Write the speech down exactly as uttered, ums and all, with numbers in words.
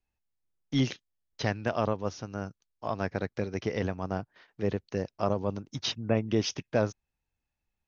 İlk kendi arabasını ana karakterdeki elemana verip de arabanın içinden geçtikten